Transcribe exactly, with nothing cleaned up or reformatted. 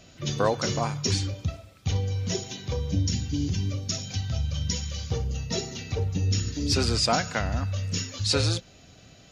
Broken box. This is a sidecar. This is